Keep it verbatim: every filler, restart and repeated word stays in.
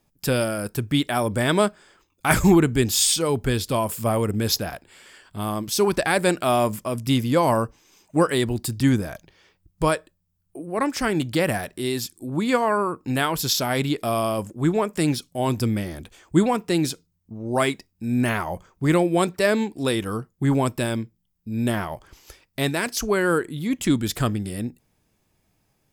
to to beat Alabama, I would have been so pissed off if I would have missed that. Um, so with the advent of, of D V R, we're able to do that. But what I'm trying to get at is we are now a society of, we want things on demand. We want things right now. We don't want them later. We want them now. And that's where YouTube is coming in.